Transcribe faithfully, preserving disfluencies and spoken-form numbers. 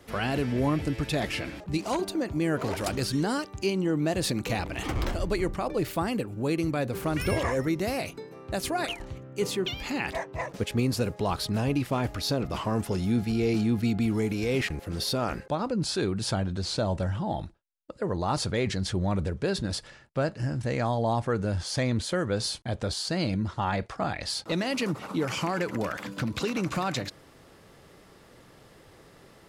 Pride and warmth and protection. The ultimate miracle drug is not in your medicine cabinet, but you'll probably find it waiting by the front door every day. That's right, it's your pet. Which means that it blocks ninety-five percent of the harmful U V A, U V B radiation from the sun. Bob and Sue decided to sell their home. There were lots of agents who wanted their business, but they all offer the same service at the same high price. Imagine you're hard at work, completing projects.